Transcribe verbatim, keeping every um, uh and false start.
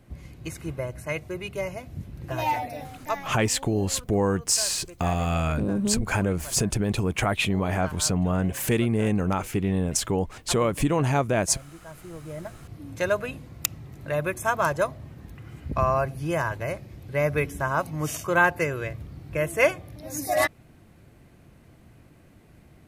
इसकी back side पे भी क्या है? High school sports, uh, mm-hmm. some kind of sentimental attraction you might have with someone, fitting in or not fitting in at school. So if you don't have that, चलो भाई, rabbit साहब आ जाओ। और ये आ गए रैबिट साहब मुस्कुराते हुए। कैसे?